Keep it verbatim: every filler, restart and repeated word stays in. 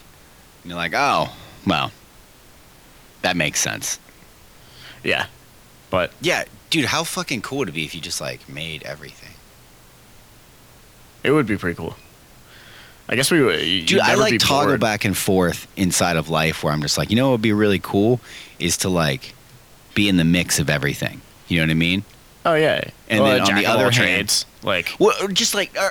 And you're like, oh, well, that makes sense. Yeah. But yeah, dude, how fucking cool would it be if you just like made everything? It would be pretty cool. I guess we would. Dude, I like toggle back and forth inside of life where I'm just like, you know what would be really cool is to like be in the mix of everything. You know what I mean? Oh yeah. And well, then on the other hand, trades, like, well, just like,